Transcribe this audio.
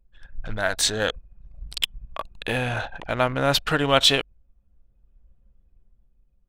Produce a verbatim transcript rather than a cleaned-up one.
And that's it. Yeah, and I mean, that's pretty much it.